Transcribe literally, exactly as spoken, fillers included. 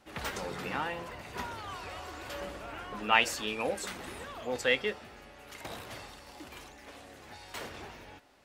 Goes behind. Nice Ying ult. We'll take it.